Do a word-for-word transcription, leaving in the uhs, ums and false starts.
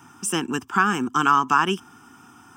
percent with Prime on all body